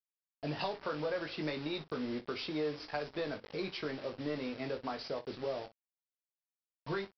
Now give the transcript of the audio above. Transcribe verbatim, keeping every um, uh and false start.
and help her in whatever she may need from me, for she is has been a patron of many and of myself as well. Greet